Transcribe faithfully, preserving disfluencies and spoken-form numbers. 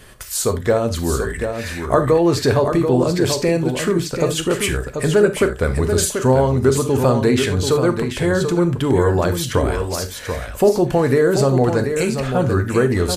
of God's Word. God's Word. Our goal is to help Our people understand help people the truth understand of Scripture truth of and then equip them with a strong biblical foundation so they're prepared so to endure life's trials. Focal Point airs on more than eight hundred radio stations.